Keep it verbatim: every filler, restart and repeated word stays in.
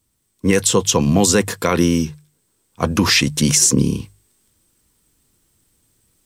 Něco, co mozek kalí a duši tísní.